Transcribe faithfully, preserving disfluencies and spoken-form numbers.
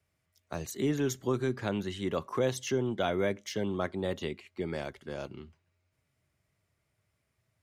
Als Eselsbrücke kann sich jedoch Question, Direction, Magnetic gemerkt werden.